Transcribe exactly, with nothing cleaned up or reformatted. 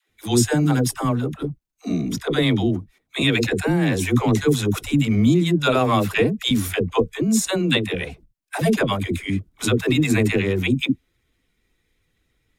Vos scènes dans la petite enveloppe, là, hum, c'était bien beau. Mais avec le temps, ce vieux compte-là vous a coûté des milliers de dollars en frais, puis vous ne faites pas une scène d'intérêt. Avec la banque Q, vous obtenez des intérêts élevés et